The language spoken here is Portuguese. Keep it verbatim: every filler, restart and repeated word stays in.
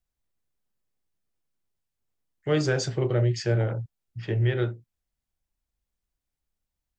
Pois é, você falou para mim que você era enfermeira.